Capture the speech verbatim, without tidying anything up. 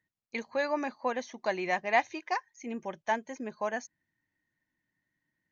El juego mejora su calidad gráfica sin importantes mejoras.